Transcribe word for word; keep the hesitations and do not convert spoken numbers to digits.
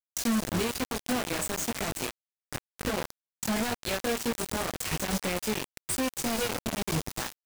시작부터 여섯 시까지 또 저녁 여덟 시부터 자정까지 술 취하는 행사입니다.